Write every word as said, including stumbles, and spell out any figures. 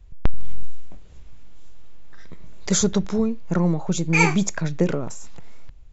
ты что тупой рома хочет меня бить каждый раз